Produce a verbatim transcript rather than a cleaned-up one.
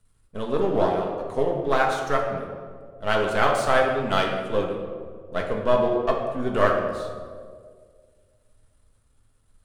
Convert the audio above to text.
In a little while, a cold blast struck me, and I was outside in the night floating, like a bubble up through the darkness.